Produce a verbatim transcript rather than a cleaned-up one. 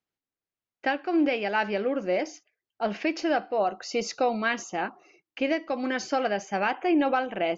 Tal com deia l'àvia Lourdes, el fetge de porc, si es cou massa, queda com una sola de sabata i no val res.